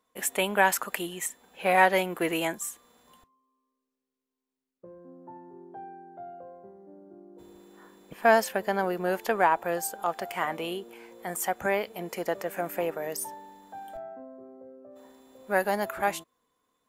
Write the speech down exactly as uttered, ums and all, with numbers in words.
sixteen grass cookies. Here are the ingredients. First, we're going to remove the wrappers of the candy and separate into the different flavors. We're going to crush